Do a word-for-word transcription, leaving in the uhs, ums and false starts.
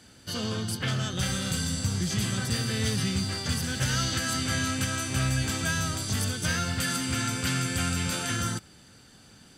Folks, but I love her, cause she's my Tin Lizzy. She's my down Lizzy, running around. She's my down Lizzy, running around.